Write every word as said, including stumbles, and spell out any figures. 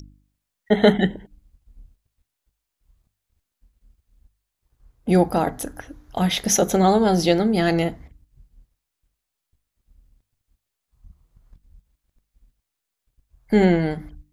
Yok artık. Aşkı satın alamaz canım yani. Hmm.